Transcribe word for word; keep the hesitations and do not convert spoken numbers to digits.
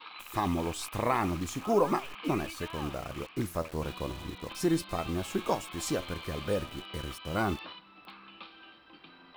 Famolo strano di sicuro, ma non è secondario il fattore economico. Si risparmia sui costi sia perché alberghi e ristoranti